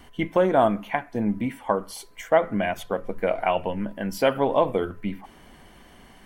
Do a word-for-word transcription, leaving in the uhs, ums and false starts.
He played on Captain Beefheart's Trout Mask replica album and several other Beefheart.